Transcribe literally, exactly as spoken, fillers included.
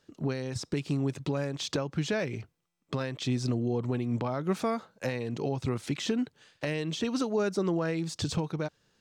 we're speaking with Blanche Delpouget. Blanche is an award-winning biographer and author of fiction, and she was at Words on the Waves to talk about